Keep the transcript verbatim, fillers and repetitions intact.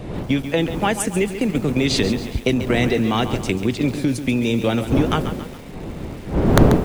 You've earned quite significant recognition in brand and marketing, which includes being named one of New Africa